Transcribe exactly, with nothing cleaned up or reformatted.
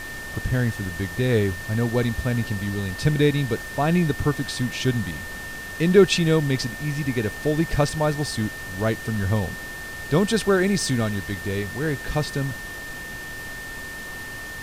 preparing for the big day. I know wedding planning can be really intimidating, but finding the perfect suit shouldn't be. Indochino makes it easy to get a fully customizable suit right from your home. Don't just wear any suit on your big day, wear a custom